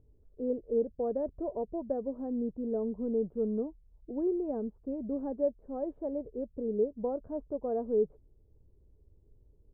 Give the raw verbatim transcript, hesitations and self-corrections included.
এল এর পদার্থ অপব্যবহার নীতি লঙ্ঘনের জন্য উইলিয়ামসকে দু হাজার ছয় সালের এপ্রিলে বরখাস্ত করা হয়েছিল।